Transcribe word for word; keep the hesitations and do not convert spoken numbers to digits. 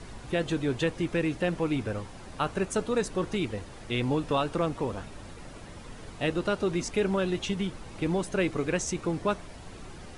viaggio di oggetti per il tempo libero, attrezzature sportive e molto altro ancora. È dotato di schermo L C D che mostra i progressi con quattro